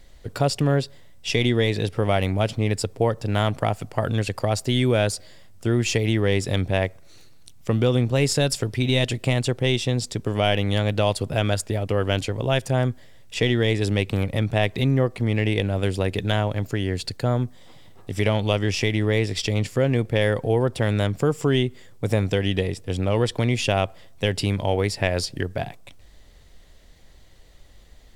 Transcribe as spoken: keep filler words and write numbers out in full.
For customers, Shady Rays is providing much-needed support to nonprofit partners across the U S through Shady Rays Impact. From building play sets for pediatric cancer patients to providing young adults with M S the outdoor adventure of a lifetime, Shady Rays is making an impact in your community and others like it now and for years to come. If you don't love your Shady Rays, exchange for a new pair or return them for free within thirty days. There's no risk when you shop. Their team always has your back.